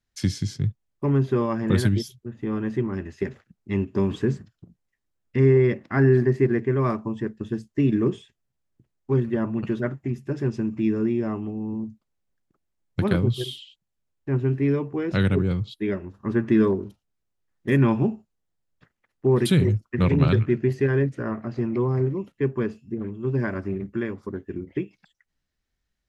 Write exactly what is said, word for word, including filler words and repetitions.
Sí, sí, sí. comenzó a Parece generar visto. ilustraciones, imágenes, ¿cierto? Entonces, eh, al decirle que lo haga con ciertos estilos, pues ya muchos artistas se han sentido, digamos, bueno, se, han Sacados, se han sentido, pues, agraviados. digamos, han sentido enojo porque Sí, la inteligencia normal. artificial está haciendo algo que, pues, digamos, los dejará sin empleo, por decirlo así.